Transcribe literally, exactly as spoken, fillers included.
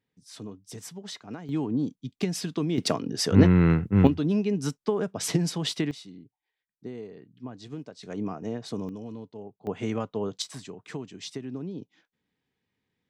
その絶望しかないように一見すると見えちゃうんですよね。うんうん、本当人間ずっとやっぱ戦争してるし、で、まあ、自分たちが今ねそののうのうとこう平和と秩序を享受してるのに